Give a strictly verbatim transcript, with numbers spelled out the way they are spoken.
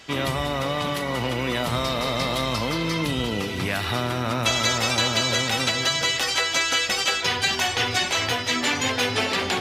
यहाँ हूँ यहाँ हूँ यहाँ।